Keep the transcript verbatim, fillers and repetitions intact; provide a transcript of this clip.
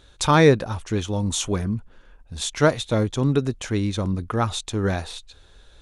tired after his long swim, and stretched out under the trees on the grass to rest.